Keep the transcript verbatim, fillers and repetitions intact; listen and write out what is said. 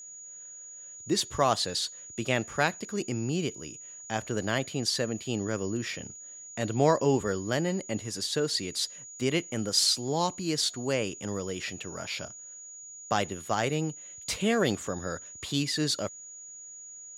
This process began practically immediately after the nineteen seventeen revolution, and moreover, Lenin and his associates did it in the sloppiest way in relation to Russia, by dividing, tearing from her pieces of